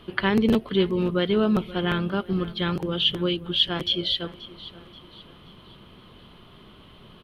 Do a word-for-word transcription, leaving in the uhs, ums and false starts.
kandi no kureba umubare w'amafaranga umuryango washoboye gushakisha.